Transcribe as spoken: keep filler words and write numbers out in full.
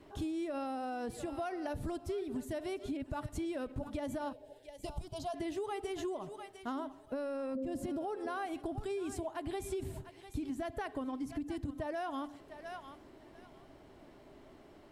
qui euh, survole la flottille, vous savez, qui est partie euh, pour Gaza depuis déjà des jours et des jours, hein, euh, que ces drones-là, y compris, ils sont agressifs, qu'ils attaquent, on en discutait tout à l'heure, hein.